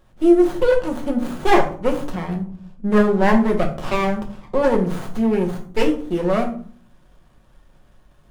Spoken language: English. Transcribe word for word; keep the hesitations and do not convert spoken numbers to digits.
He was Fearful himself this time, no longer the Count or the mysterious faith healer.